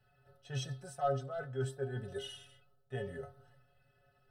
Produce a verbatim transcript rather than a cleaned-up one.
çeşitli sancılar gösterebilir deniyor.